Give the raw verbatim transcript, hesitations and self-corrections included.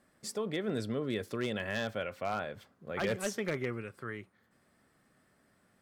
Still giving this movie a three and a half out of five. Like I, I think I gave it a three.